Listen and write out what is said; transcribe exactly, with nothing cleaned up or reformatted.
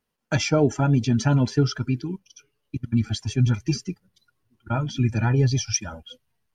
Això ho fa mitjançant els seus capítols i manifestacions artístiques, culturals, literàries i socials.